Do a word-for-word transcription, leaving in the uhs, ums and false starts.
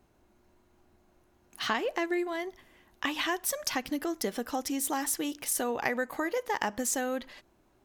Hi everyone! I had some technical difficulties last week, so I recorded the episode